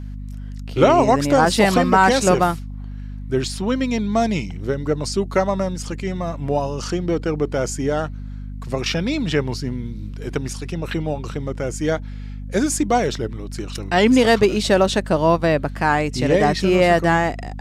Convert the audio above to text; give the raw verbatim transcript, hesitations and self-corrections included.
לא, רוקסטאר שוחים בכסף. They're swimming in money, והם גם עשו כמה מהמשחקים המוערכים ביותר בתעשייה, כבר שנים שהם עושים את המשחקים הכי מוערכים בתעשייה. איזה סיבה יש להם להוציא עכשיו? האם נראה ב-אי שלוש הקרוב בקיץ, שלדעתי